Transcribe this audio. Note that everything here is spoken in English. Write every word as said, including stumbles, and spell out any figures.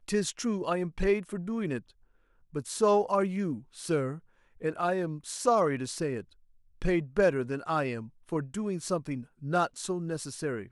'Tis true I am paid for doing it, but so are you, sir, and I am sorry to say it, paid better than I am for doing something not so necessary.